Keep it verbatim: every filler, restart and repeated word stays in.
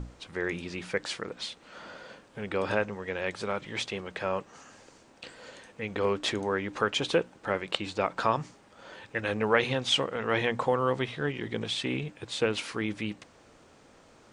It's a very easy fix for this. I'm going to go ahead and we're going to exit out of your Steam account and go to where you purchased it, private keys dot com. And in the right hand so right hand corner over here, you're going to see it says free V